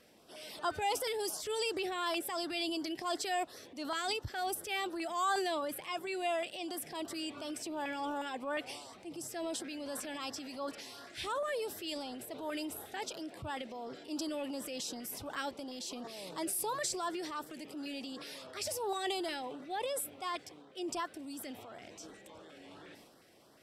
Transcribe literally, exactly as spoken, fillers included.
A person who's truly behind celebrating Indian culture. Diwali post stamp, we all know, is everywhere in this country thanks to her and all her hard work. Thank you so much for being with us here on I T V Gold. How are you feeling supporting such incredible Indian organizations throughout the nation and so much love you have for the community? I just want to know, what is that in-depth reason for it?